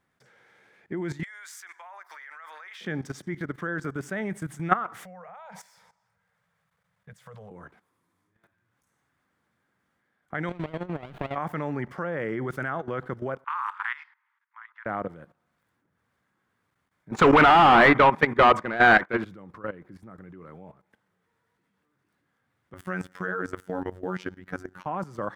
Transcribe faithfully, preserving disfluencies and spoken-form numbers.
It was used symbolically in Revelation to speak to the prayers of the saints. It's not for us. It's for the Lord. I know in my own life, I often only pray with an outlook of what I might get out of it. And so when I don't think God's going to act, I just don't pray because he's not going to do what I want. But friends, prayer is a form of worship because it causes our